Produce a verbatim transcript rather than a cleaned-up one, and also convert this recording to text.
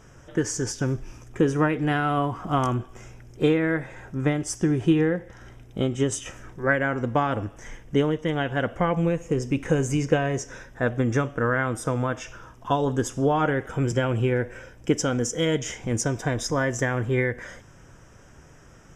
this system, because right now um, air vents through here and just right out of the bottom. The only thing I've had a problem with is because these guys have been jumping around so much, all of this water comes down here, gets on this edge, and sometimes slides down here.